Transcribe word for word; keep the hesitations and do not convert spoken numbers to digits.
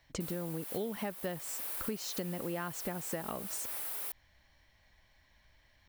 to do, and we all have this question that we ask ourselves.